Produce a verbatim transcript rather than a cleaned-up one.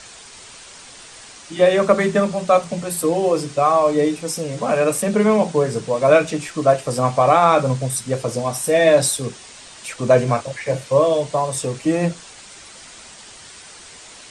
E aí eu acabei tendo contato com pessoas e tal, e aí, tipo assim, mano, era sempre a mesma coisa, pô, a galera tinha dificuldade de fazer uma parada, não conseguia fazer um acesso, dificuldade de matar um chefão, tal, não sei o quê.